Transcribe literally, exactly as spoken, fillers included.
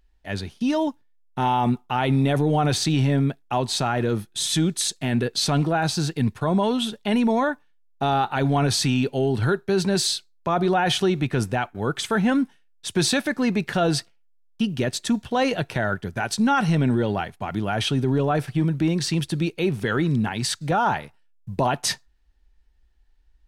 as a heel. Um, I never want to see him outside of suits and sunglasses in promos anymore. Uh, I want to see old Hurt Business Bobby Lashley because that works for him, specifically because he gets to play a character. That's not him in real life. Bobby Lashley, the real life human being, seems to be a very nice guy. But